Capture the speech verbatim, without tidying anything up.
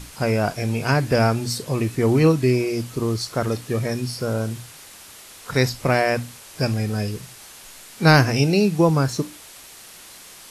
kayak Amy Adams, Olivia Wilde, terus Scarlett Johansson, Chris Pratt, dan lain-lain. Nah, ini gue masuk